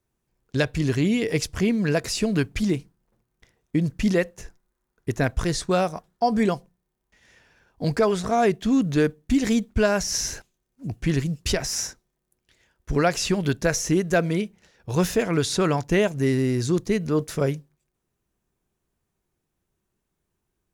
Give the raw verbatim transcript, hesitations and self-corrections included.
La pilerie exprime l'action de piler. Une pilette est un pressoir ambulant. On causera et tout de pilerie de place ou pilerie de pièce pour l'action de tasser, damer, refaire le sol en terre des ôtés de l'autre feuille.